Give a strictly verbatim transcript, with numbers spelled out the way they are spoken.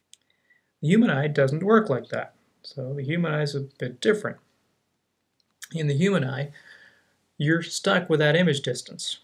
The human eye doesn't work like that. So the human eye is a bit different. In the human eye, you're stuck with that image distance.